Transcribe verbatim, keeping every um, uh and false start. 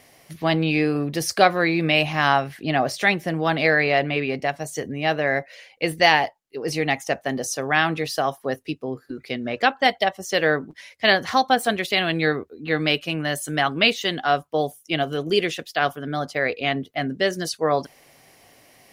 when you discover you may have, you know, a strength in one area and maybe a deficit in the other, is that it was your next step then to surround yourself with people who can make up that deficit, or kind of help us understand when you're you're making this amalgamation of both, you know, the leadership style for the military and and the business world.